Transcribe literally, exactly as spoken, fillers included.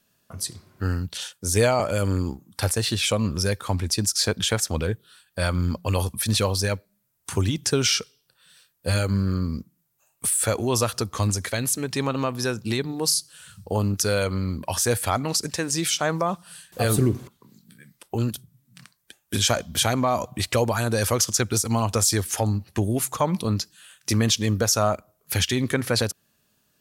anziehen. Mhm. Sehr, ähm, tatsächlich schon sehr kompliziertes Geschäftsmodell ähm, und auch, finde ich auch sehr politisch ähm, verursachte Konsequenzen, mit denen man immer wieder leben muss und ähm, auch sehr verhandlungsintensiv scheinbar. Absolut. Ähm, und scheinbar, ich glaube, einer der Erfolgsrezepte ist immer noch, dass ihr vom Beruf kommt und die Menschen eben besser verstehen können, vielleicht als